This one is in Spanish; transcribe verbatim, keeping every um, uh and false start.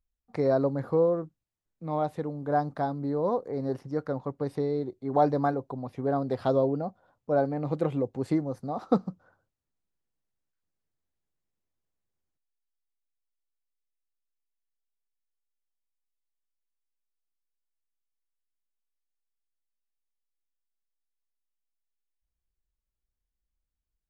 que a lo mejor no va a ser un gran cambio, en el sentido que a lo mejor puede ser igual de malo como si hubieran dejado a uno, por al menos nosotros lo pusimos, ¿no?